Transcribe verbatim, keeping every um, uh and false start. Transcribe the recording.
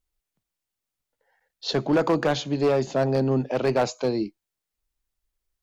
Sekulako ikasbidea izan genuen herri gaztedi.